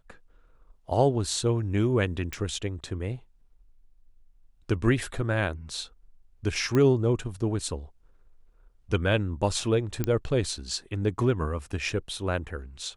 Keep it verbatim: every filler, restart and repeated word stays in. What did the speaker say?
All was so new and interesting to me. The brief commands, the shrill note of the whistle, the men bustling to their places in the glimmer of the ship's lanterns.